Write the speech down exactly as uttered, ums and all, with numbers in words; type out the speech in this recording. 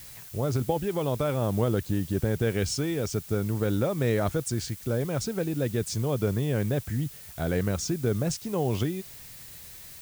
Oui, c'est le pompier volontaire en moi là, qui, qui est intéressé à cette nouvelle-là, mais en fait, c'est, c'est que la M R C Vallée de la Gatineau a donné un appui à la M R C de Masquinongé.